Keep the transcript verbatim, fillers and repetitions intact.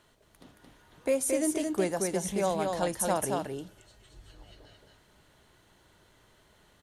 Beth sydd yn digwydd os bydd rheola'n cael ei torri?